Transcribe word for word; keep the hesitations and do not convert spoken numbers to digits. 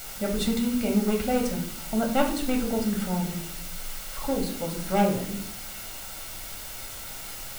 The opportunity came a week later, on that never-to-be-forgotten Friday. Of course, it was a Friday.